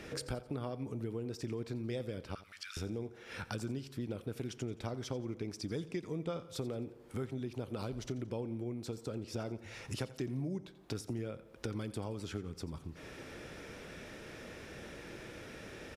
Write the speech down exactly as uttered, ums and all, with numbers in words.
Experten haben und wir wollen, dass die Leute einen Mehrwert haben mit der Sendung. Also nicht wie nach einer Viertelstunde Tagesschau, wo du denkst, die Welt geht unter, sondern wöchentlich nach einer halben Stunde Bauen und Wohnen sollst du eigentlich sagen, ich habe den Mut, das mir mein Zuhause schöner zu machen.